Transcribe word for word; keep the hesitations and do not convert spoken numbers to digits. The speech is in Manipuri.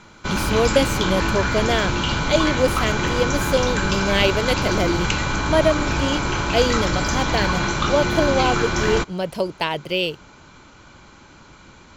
ꯏꯁꯣꯔꯗ ꯁꯤꯟꯅꯊꯣꯛꯄꯅ ꯑꯩꯕꯨ ꯁꯥꯟꯇꯤ ꯑꯃꯁꯨꯡ ꯅꯨꯡꯉꯥꯏꯕꯅ ꯊꯜꯍꯜꯂꯤ, ꯃꯔꯝꯗꯤ ꯑꯩꯅ ꯃꯈꯥ ꯇꯥꯅ ꯋꯥꯈꯜ ꯋꯥꯕꯒꯤ ꯃꯊꯧ ꯇꯥꯗ꯭ꯔꯦ꯫